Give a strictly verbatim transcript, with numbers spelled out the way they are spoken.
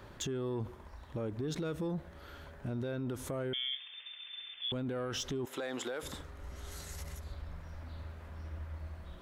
till like this level, and then the fire when there are still flames left.